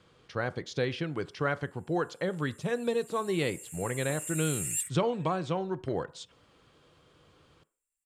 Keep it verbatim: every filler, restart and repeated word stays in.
Traffic station with traffic reports every ten minutes on the eights, morning and afternoons. Zone by zone reports.